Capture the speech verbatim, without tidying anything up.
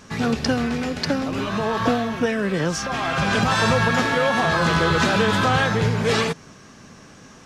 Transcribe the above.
No tone, no tone. Oh, there it is.